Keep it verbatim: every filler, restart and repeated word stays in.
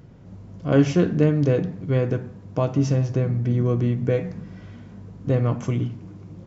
I assured them that where the party sends them we will be back them up fully